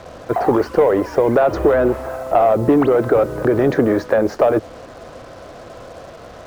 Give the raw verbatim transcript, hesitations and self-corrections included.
to the story. So that's when uh, Bean Bird got, got introduced and started